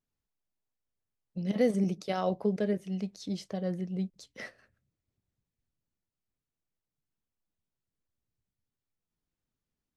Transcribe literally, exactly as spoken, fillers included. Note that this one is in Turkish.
Ne rezillik ya. Okulda rezillik, işte rezillik.